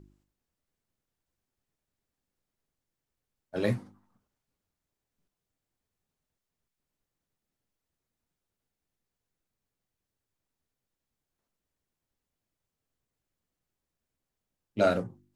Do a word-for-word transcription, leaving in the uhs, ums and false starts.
¿Vale? Claro.